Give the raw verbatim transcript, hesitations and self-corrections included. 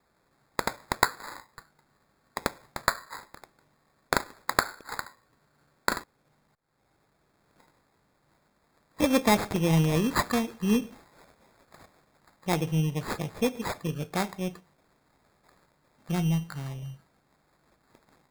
И вытаскиваем яичко из ядерной сеточки, вытаскивать намокаем.